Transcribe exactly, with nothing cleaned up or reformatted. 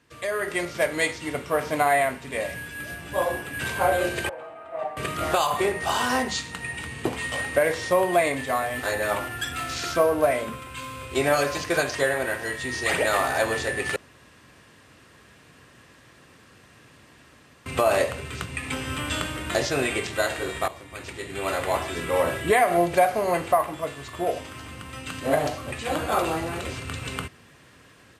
Arrogance that makes me the person I am today. Falcon Punch! That is so lame, Giant. I know. So lame. You know, it's just because I'm scared I'm going to hurt you, so you know, I wish I could say. But I still need to get you back for the Falcon Punch you did to me when I walked through the door. Yeah, well, definitely when Falcon Punch was cool. Yeah.